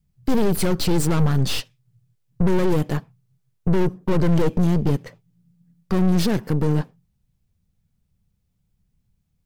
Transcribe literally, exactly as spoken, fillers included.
перелетел через Ла-Манш. Было лето. Был подан летний обед. Помню, жарко было.